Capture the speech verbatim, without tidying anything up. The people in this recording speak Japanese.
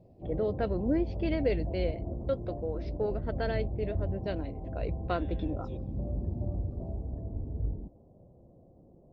けど、多分無意識レベルでちょっとこう思考が働いてるはずじゃないですか、一般的には。